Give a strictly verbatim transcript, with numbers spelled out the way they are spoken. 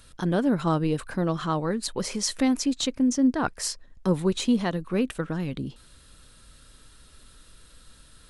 Another hobby of Colonel Howard's was his fancy chickens and ducks, of which he had a great variety.